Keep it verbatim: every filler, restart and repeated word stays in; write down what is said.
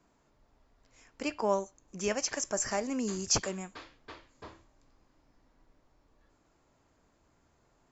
прикол девочка с пасхальными яичками